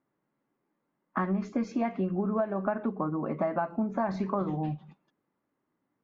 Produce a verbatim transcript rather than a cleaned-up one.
Anestesiak ingurua lokartuko du eta ebakuntza hasiko dugu.